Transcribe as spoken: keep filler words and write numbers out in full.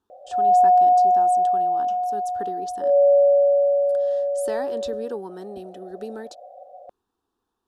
twenty-second, twenty twenty-one, so it's pretty recent. Sarah interviewed a woman named Ruby Martinez.